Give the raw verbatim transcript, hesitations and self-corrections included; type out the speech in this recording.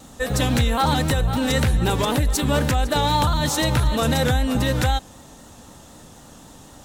चमिहा जत्ने नवाहिच बरपदाश मन रंजिता